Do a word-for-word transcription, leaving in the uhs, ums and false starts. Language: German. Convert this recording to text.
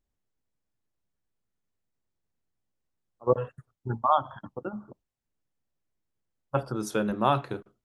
Aber das ist eine Marke, oder? Ich dachte, das wäre eine Marke.